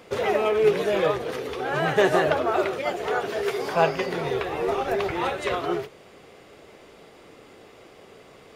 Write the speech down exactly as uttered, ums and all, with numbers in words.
Fark etmiyor.